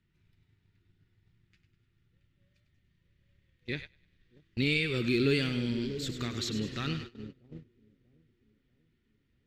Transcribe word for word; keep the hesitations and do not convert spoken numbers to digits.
Ya, ini bagi lo yang suka kesemutan,